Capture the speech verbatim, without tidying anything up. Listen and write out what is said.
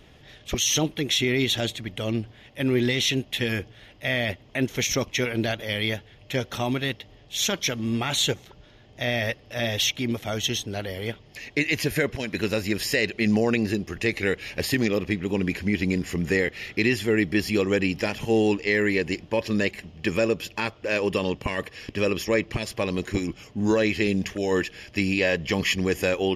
So something serious has to be done in relation to uh, infrastructure in that area to accommodate such a massive Uh, uh, scheme of houses in that area. It, it's a fair point, because as you've said, in mornings in particular, assuming a lot of people are going to be commuting in from there, it is very busy already. That whole area, the bottleneck develops at uh, O'Donnell Park, develops right past Ballymacool, right in toward the uh, junction with uh, Old